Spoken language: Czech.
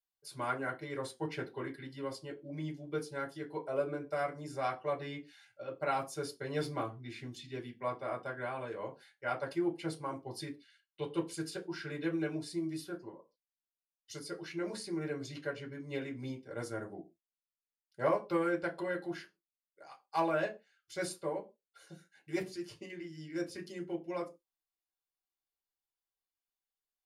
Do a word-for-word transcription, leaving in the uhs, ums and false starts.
má nějaký rozpočet, kolik lidí vlastně umí vůbec nějaký jako elementární základy práce s penězma, když jim přijde výplata a tak dále. Jo? Já taky občas mám pocit, toto přece už lidem nemusím vysvětlovat. Přece už nemusím lidem říkat, že by měli mít rezervu. Jo, to je takové jako... Ale přesto dvě třetiny lidí, dvě třetiny populace